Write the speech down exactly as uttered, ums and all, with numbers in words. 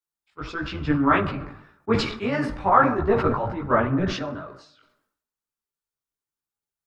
for search engine ranking, which is part of the difficulty of writing good show notes.